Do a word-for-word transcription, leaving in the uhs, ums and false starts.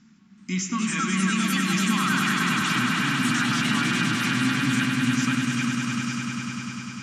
He's not having, he's not